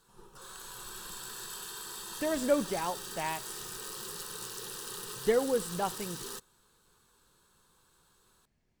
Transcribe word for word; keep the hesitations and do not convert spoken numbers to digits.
There is no doubt that there was nothing